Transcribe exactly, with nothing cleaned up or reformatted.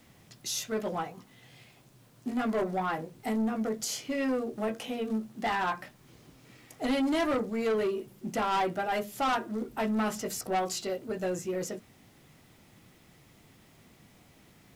shriveling, number one. And number two, what came back, and it never really died, but I thought I must have squelched it with those years of